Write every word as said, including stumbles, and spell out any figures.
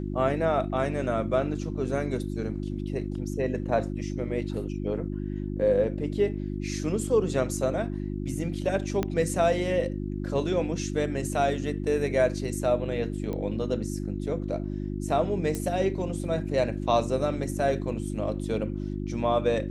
Aynen, aynen abi. Ben de çok özen gösteriyorum. Kimse, kimseyle ters düşmemeye çalışıyorum. Ee, peki şunu soracağım sana. Bizimkiler çok mesaiye kalıyormuş ve mesai ücretleri de gerçi hesabına yatıyor. Onda da bir sıkıntı yok da. Sen bu mesai konusuna, yani fazladan mesai konusuna, atıyorum Cuma ve